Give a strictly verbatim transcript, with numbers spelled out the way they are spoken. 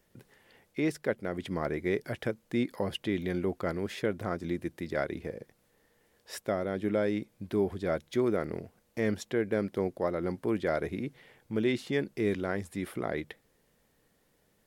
ਇਸ ਘਟਨਾ ਵਿੱਚ ਮਾਰੇ ਗਏ ਅਠੱਤੀ ਆਸਟ੍ਰੇਲੀਅਨ ਲੋਕਾਂ ਨੂੰ ਸ਼ਰਧਾਂਜਲੀ ਦਿੱਤੀ ਜਾ ਰਹੀ ਹੈ। ਸਤਾਰਾਂ ਜੁਲਾਈ ਦੋ ਹਜ਼ਾਰ ਚੌਦਾਂ ਨੂੰ ਐਮਸਟਰਡਮ ਤੋਂ ਕੁਆਲਾਲੰਪੁਰ ਜਾ ਰਹੀ ਮਲੇਸ਼ੀਅਨ ਏਅਰਲਾਈਨਸ ਦੀ ਫਲਾਈਟ